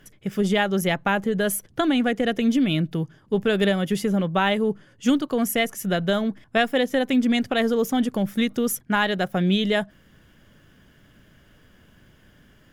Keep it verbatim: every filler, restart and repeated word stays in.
Refugiados e apátridas também vai ter atendimento. O programa Justiça no Bairro, junto com o Sesc Cidadão, vai oferecer atendimento para a resolução de conflitos na área da família,